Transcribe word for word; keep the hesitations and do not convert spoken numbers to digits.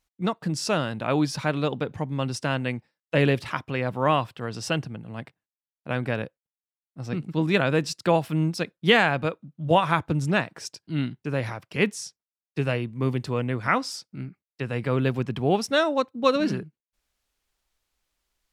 not concerned. I always had a little bit problem understanding they lived happily ever after as a sentiment. I'm like, I don't get it. I was like, well, you know, they just go off and it's like, yeah, but what happens next? Mm. Do they have kids? Do they move into a new house? Mm. Do they go live with the dwarves now? What What is mm. it?